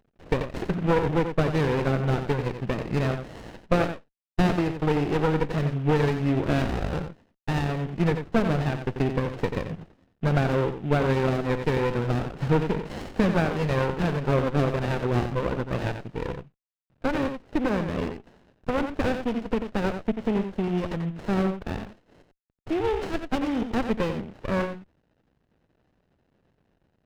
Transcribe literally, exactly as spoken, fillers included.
Well, which I do it, I'm not doing it today, you know. But obviously, it really depends where you are. And, you know, someone has to see both chickens, no matter whether you're on your period or not. So it turns out, you know, peasant girls are probably going to have a lot more that they have to do. Okay, to mermaids. I wanted to ask you a little bit about fertility and childbirth. Do you have any evidence of